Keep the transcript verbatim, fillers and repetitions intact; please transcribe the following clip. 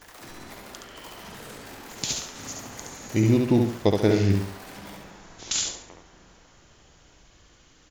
ютуб покажи